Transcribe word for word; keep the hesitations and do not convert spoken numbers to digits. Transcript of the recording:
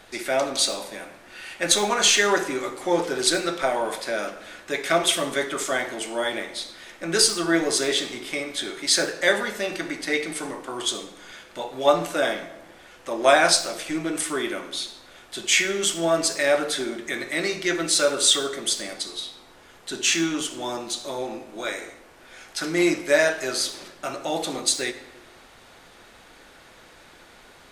he found himself in. And so I want to share with you a quote that is in The Power of Ted that comes from Viktor Frankl's writings. And this is the realization he came to. He said, everything can be taken from a person, but one thing, the last of human freedoms, to choose one's attitude in any given set of circumstances, to choose one's own way. To me, that is an ultimate statement.